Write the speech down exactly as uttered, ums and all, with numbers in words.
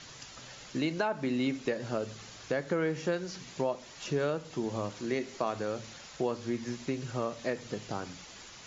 Linda believed that her decorations brought cheer to her late father, who was visiting her at the time.